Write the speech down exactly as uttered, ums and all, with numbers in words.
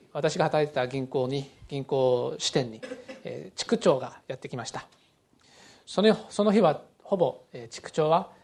私が働いてた銀行に銀行支店に、えー、地区長がやってきました。その、その日はほぼ、えー、地区長は